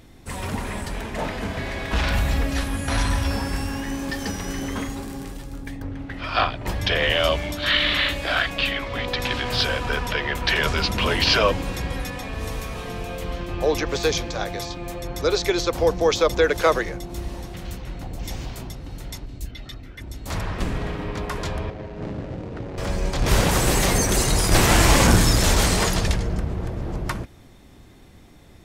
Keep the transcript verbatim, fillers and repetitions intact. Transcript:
Hot damn. I can't wait to get inside that thing and tear this place up. Hold your position, Tychus. Let us get a support force up there to cover you.